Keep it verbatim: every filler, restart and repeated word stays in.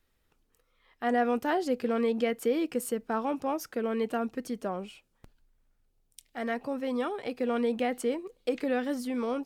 Un avantage est que l'on est gâté et que ses parents pensent que l'on est un petit ange. Un inconvénient est que l'on est gâté et que le reste du monde